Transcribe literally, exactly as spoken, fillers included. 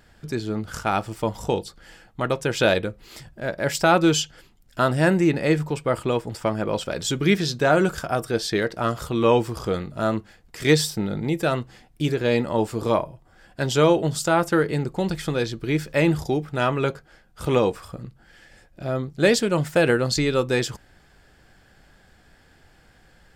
Het is een gave van God. Maar dat terzijde. Uh, er staat dus aan hen die een even kostbaar geloof ontvangen hebben als wij. Dus de brief is duidelijk geadresseerd aan gelovigen, aan christenen, niet aan iedereen overal. En zo ontstaat er in de context van deze brief één groep, namelijk gelovigen. Um, lezen we dan verder, dan zie je dat deze